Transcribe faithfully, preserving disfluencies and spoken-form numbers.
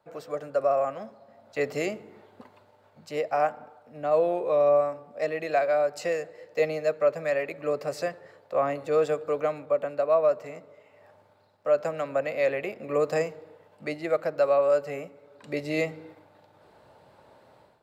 Push button દબાવવાનું, જેથી જે આ નવું એલઈડી લાગા છે તેની અંદર પ્રથમ એલઈડી ગ્લો થશે. તો અહીં જો જો પ્રોગ્રામ બટન દબાવવાથી પ્રથમ નંબરની એલઈડી ગ્લો થઈ, બીજી વખત દબાવવાથી બીજી